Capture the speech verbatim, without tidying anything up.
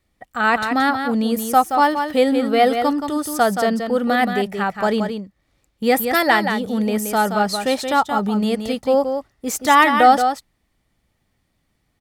आठमा उनी सफल फिल्म वेलकम टु सज्जनपुरमा देखा परिन्, यसका लागि उनले सर्वश्रेष्ठ अभिनेत्रीको स्टारडस्ट